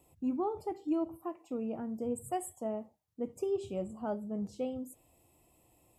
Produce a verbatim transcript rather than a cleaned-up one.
He worked at York factory under his sister Letitia's husband James.